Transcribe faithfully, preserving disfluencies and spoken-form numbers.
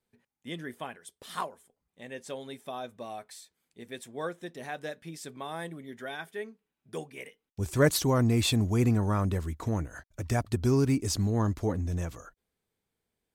The Injury Finder is powerful, and it's only five bucks. If it's worth it to have that peace of mind when you're drafting, go get it. With threats to our nation waiting around every corner, adaptability is more important than ever.